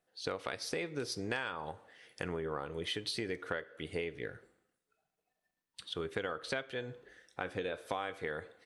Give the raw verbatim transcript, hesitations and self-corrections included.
So if I save this now and we run, we should see the correct behavior. So we've hit our exception. I've hit F five here.